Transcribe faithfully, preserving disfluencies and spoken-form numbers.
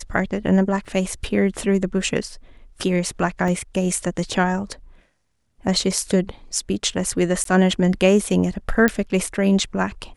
parted and a black face peered through the bushes. Fierce black eyes gazed at the child. As she stood, speechless with astonishment, gazing at a perfectly strange black,